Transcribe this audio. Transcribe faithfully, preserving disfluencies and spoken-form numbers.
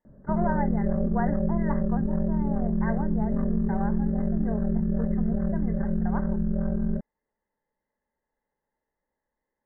todo va variando. Igual en las cosas que hago a diario en mi trabajo y eso, yo escucho música mientras trabajo.